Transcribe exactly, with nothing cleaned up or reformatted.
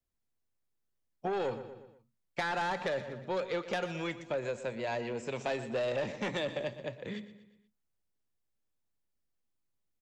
Pô, caraca, pô, eu quero muito fazer essa viagem, você não faz ideia.